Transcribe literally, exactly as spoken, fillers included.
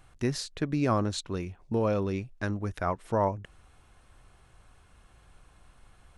this to be honestly, loyally, and without fraud.